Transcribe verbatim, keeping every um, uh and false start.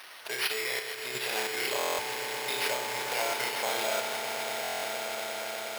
Többségek nincsenek a